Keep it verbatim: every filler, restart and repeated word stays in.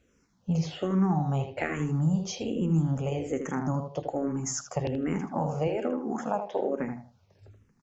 Il suo nome è Kai Michi, in inglese tradotto come "screamer", ovvero urlatore.